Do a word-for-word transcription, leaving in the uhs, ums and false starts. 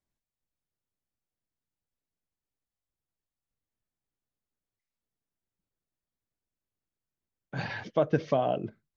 Fate fall.